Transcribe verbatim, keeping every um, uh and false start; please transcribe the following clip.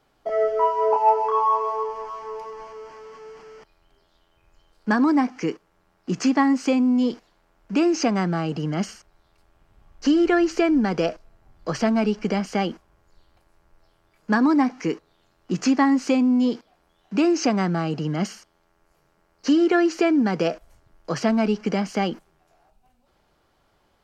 まもなくいちばん線に電車が参ります。黄色い線までお下がりください。まもなくいちばん線に電車が参ります。黄色い線までお下がりください。